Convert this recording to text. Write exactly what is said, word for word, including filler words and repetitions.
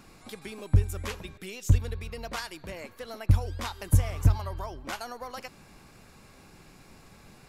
Can beam a Benz, a Bentley, bitch. Leaving the beat in a body bag. Feeling like hope, popping tags. I'm on a roll, not on a roll like a